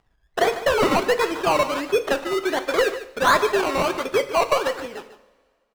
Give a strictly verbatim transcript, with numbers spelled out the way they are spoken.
ప్రస్తుతం ఆర్థిక విషయాల గురించి ప్రశ్నించినప్పుడు రాజకీయ నాయకుడికి కోపం వచ్చింది.